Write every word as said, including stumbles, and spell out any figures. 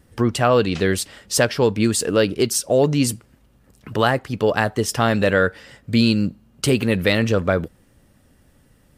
brutality, there's sexual abuse. Like, it's all these black people at this time that are being taken advantage of by